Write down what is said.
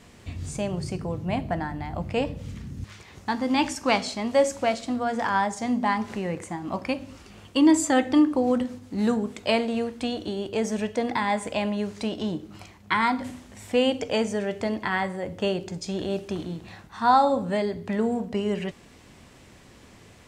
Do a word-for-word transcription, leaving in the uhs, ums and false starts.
Same उसी code में बनाना है. Okay, now the next question, this question was asked in bank P O exam. Okay, in a certain code loot, L U T E is written as M U T E and fate is written as gate, G A T E. How will blue be written?